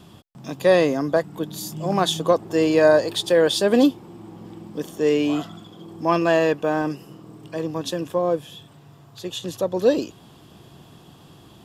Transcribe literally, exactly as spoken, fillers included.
Okay, I'm back with, almost forgot the uh, Xterra seventy with the Minelab um, eighteen point seven five six inch double D.